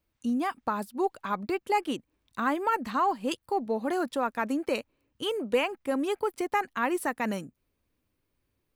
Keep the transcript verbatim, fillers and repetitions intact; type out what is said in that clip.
ᱤᱧᱟᱹᱜ passbook update ᱞᱟᱹᱜᱤᱫ ᱟᱭᱢᱟ ᱫᱷᱟᱣ ᱦᱮᱡ ᱠᱚ ᱵᱚᱲᱦᱮ ᱦᱚᱪᱚ ᱟᱠᱟᱫᱤᱧᱛᱮ ᱤᱧ ᱵᱮᱝᱠ ᱠᱟᱹᱢᱤᱭᱟᱹ ᱠᱚ ᱪᱮᱛᱟᱱ ᱟᱹᱲᱤᱥ ᱟᱠᱟᱱᱟᱧ ᱾